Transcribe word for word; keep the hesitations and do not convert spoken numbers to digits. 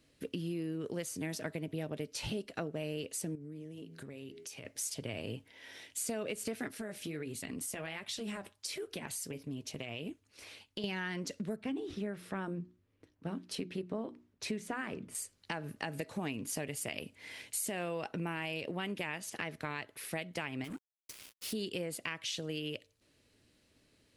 you listeners are going to be able to take away some really great tips today. So it's different for a few reasons. So I actually have two guests with me today, and we're going to hear from, well, two people, two sides of, of the coin, so to say. So my one guest, I've got Fred Diamond. He is actually